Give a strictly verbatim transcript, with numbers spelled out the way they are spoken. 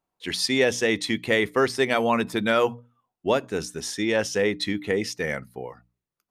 Your C S A two K. First thing I wanted to know, what does the C S A two K stand for?